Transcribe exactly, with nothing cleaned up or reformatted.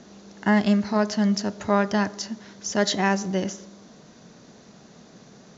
an important product such as this.